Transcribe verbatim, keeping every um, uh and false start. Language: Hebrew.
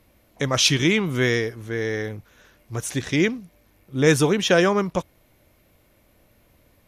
הם עשירים ו, ומצליחים, לאזורים שהיום הם פחות.